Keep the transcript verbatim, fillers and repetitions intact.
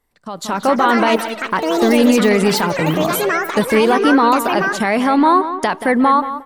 Called Choco Bon Bites at three New Jersey shopping malls. The three lucky malls of Cherry Hill Mall, Deptford Mall,